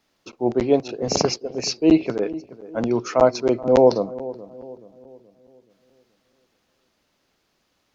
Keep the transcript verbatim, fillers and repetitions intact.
will begin to insistently speak of it, and you'll try to ignore them.